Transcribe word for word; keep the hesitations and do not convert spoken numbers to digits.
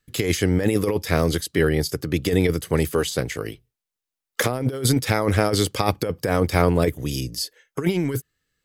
many little towns experienced at the beginning of the twenty-first century. Condos and townhouses popped up downtown like weeds, bringing with